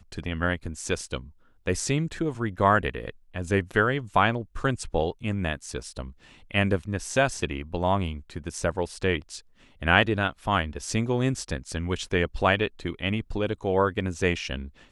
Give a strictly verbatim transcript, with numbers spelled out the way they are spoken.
to the American system. They seem to have regarded it as a very vital principle in that system and of necessity belonging to the several states, and I did not find a single instance in which they applied it to any political organization